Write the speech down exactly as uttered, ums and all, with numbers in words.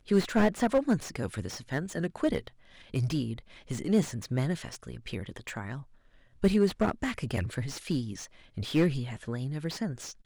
He was tried several months ago for this offense and acquitted. Indeed, his innocence manifestly appeared at the trial. But he was brought back again for his fees, and here he hath lain ever since.